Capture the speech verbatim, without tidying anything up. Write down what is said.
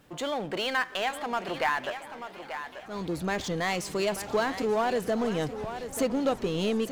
de Londrina esta madrugada. A ação dos marginais foi às quatro horas da manhã. Segundo a P M,